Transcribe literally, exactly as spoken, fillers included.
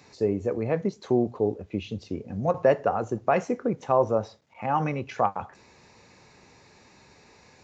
see is that we have this tool called efficiency. And what that does, it basically tells us how many trucks